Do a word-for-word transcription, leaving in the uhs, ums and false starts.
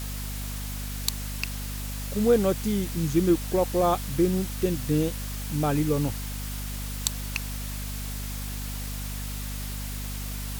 Kumwe noti nzeme klokla benu tenden mali lono.